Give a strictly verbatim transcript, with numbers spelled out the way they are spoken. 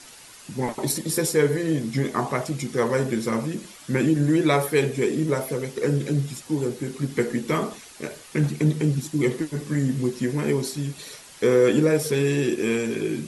Bon, il, s- il s'est servi d'une- en partie du travail de Xavi, mais il, lui, l'a fait, du- il l'a fait avec un, un discours un peu plus percutant, un, un- un discours un peu plus motivant et aussi, euh, il a essayé. euh,